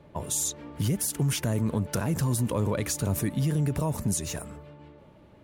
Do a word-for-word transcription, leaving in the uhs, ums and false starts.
aus. Jetzt umsteigen und dreitausend Euro extra für Ihren Gebrauchten sichern.